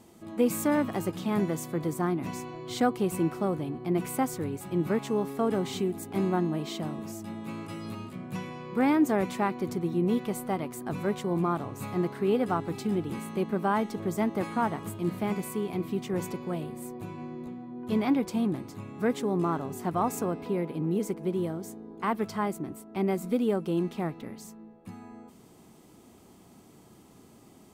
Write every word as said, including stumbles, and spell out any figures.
They serve as a canvas for designers, showcasing clothing and accessories in virtual photo shoots and runway shows. Brands are attracted to the unique aesthetics of virtual models and the creative opportunities they provide to present their products in fantasy and futuristic ways. In entertainment, virtual models have also appeared in music videos, advertisements, and as video game characters.